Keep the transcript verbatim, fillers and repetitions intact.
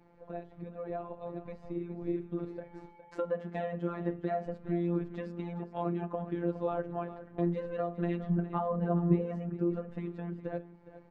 Clash Royale on the P C with BlueStacks, so that you can enjoy the P S three with just games on your computer's large monitor, and this without mentioning all the amazing tools and features that